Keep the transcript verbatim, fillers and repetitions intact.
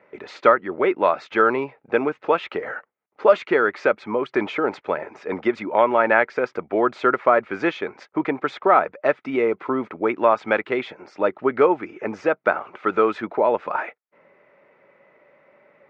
To start your weight loss journey than with PlushCare. PlushCare accepts most insurance plans and gives you online access to board-certified physicians who can prescribe F D A-approved weight loss medications like Wegovy and Zepbound for those who qualify.